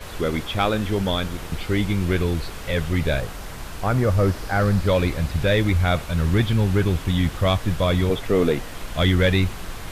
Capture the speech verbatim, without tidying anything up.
where we challenge your mind with intriguing riddles every day. I'm your host, Aaron Jolly, and today we have an original riddle for you crafted by yours truly. Are you ready?